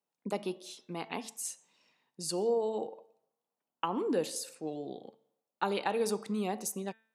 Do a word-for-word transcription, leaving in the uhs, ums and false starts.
dat ik mij echt zo anders voel. Allee, ergens ook niet. Hè. Het is niet dat